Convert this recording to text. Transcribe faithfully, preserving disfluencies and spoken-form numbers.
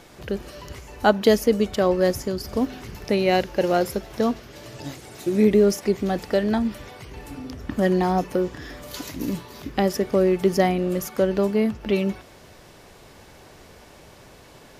आप जैसे भी चाहो वैसे उसको तैयार करवा सकते हो। वीडियो स्किप मत करना वरना आप ऐसे कोई डिज़ाइन मिस कर दोगे प्रिंट।